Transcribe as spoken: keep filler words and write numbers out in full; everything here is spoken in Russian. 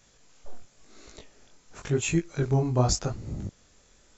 включи альбом баста